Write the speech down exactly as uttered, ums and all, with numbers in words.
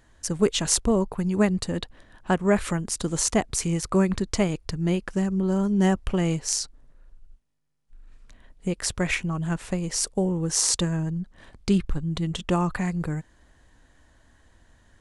of which I spoke when you entered, had reference to the steps he is going to take to make them learn their place." The expression on her face, always stern, deepened into dark anger.